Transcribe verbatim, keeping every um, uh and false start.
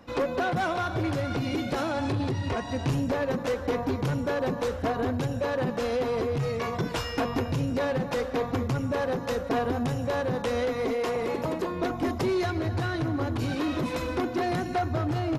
पिंजर ते कटी बंदर ते थर नंगर दे अच पिंजर ते कटी बंदर ते थर नंगर दे तोखे जिया में कायूं मदी तुझे अदब में